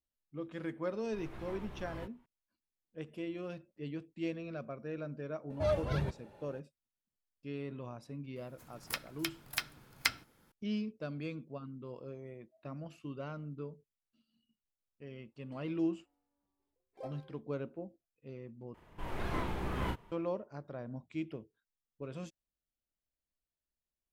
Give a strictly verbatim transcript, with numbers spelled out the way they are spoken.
Lo que recuerdo de Discovery Channel es que ellos, ellos tienen en la parte delantera unos fotorreceptores que los hacen guiar hacia la luz. Y también cuando eh, estamos sudando, eh, que no hay luz, nuestro cuerpo eh, bota olor, atrae mosquitos. Por eso